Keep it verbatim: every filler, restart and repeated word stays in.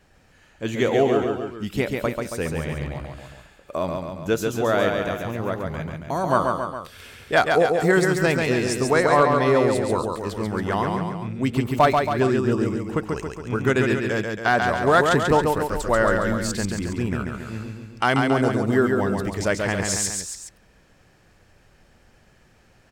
As you get older, you can't fight the same way anymore. Um, this is where I definitely recommend armor. Yeah, well, here's the thing: is the way our males work is when we're young, we can fight really, really quickly. We're good at agile. We're actually built for it. That's why our youths tend to be leaner. I'm one of the weird ones because I kind of